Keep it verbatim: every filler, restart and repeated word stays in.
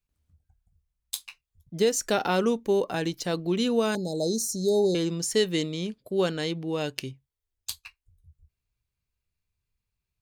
Jessica Alupo alichaguliwa na Rais Yoweri Museveni kuwa naibu wake.